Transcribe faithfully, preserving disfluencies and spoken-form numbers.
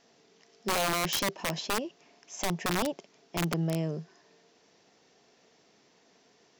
La Roche-Posay Cetrimide and Dermale